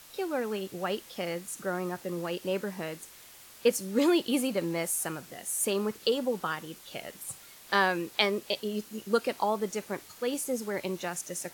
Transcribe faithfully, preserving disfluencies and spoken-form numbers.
particularly white kids growing up in white neighborhoods, it's really easy to miss some of this. Same with able-bodied kids. Um, and it, you look at all the different places where injustice